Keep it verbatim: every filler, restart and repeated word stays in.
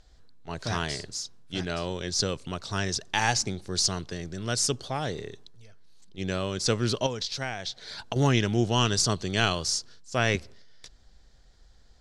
my Facts. clients, you Facts. know? And so if my client is asking for something, then let's supply it. Yeah. You know? And so if there's, oh, it's trash, I want you to move on to something else. It's like,